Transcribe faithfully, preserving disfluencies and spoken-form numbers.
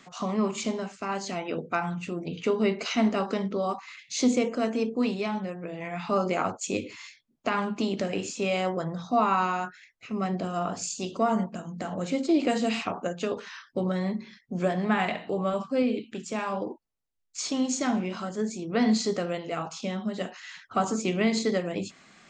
朋友圈的发展有帮助，你就会看到更多世界各地不一样的人，然后了解当地的一些文化啊，他们的习惯等等。我觉得这个是好的，就我们人嘛，我们会比较倾向于和自己认识的人聊天，或者和自己认识的人一起。